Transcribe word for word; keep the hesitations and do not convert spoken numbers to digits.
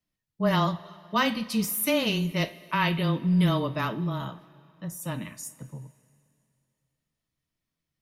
Well, why did you say that I don't know about love? The sun asked the bull.